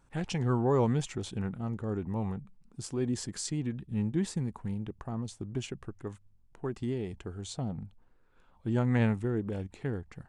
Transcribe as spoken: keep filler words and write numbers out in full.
Hatching her royal mistress in an unguarded moment, this lady succeeded in inducing the queen to promise the bishopric of Poitiers to her son, a young man of very bad character.